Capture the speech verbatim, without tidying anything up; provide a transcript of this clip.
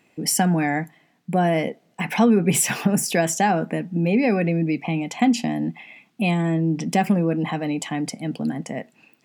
somewhere, but I probably would be so stressed out that maybe I wouldn't even be paying attention and definitely wouldn't have any time to implement it.